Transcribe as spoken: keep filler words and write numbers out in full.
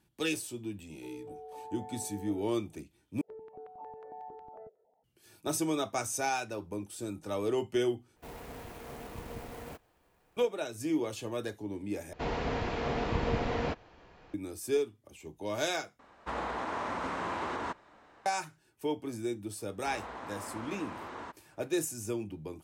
preço do dinheiro. E o que se viu ontem... No... Na semana passada, o Banco Central Europeu... No Brasil, a chamada economia real... financeiro, achou correto. Foi o presidente do Sebrae, Décio Lima. A decisão do Banco